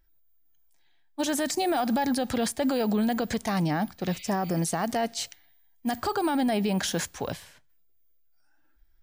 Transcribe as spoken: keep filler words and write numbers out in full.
Może zaczniemy od bardzo prostego i ogólnego pytania, które chciałabym zadać. Na kogo mamy największy wpływ?